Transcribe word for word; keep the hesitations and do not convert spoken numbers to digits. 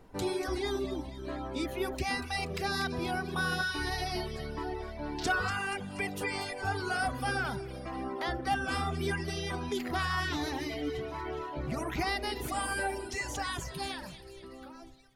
Kill you if you can't make up your mind. Torn between the lover and the love you leave behind. You're headed for disaster.